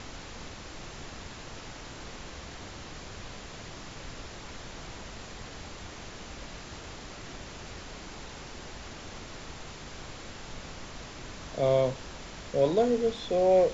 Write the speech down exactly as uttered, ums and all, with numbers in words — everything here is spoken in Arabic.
اه والله بص هو